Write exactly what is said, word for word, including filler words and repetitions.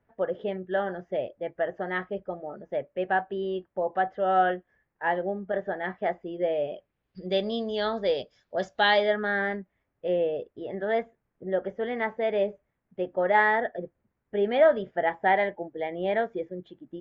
por ejemplo, no sé, de personajes como, no sé, Peppa Pig, Paw Patrol, algún personaje así de, de niños, de, o Spider-Man, eh, y entonces lo que suelen hacer es decorar, eh, primero disfrazar al cumpleañero si es un chiquitito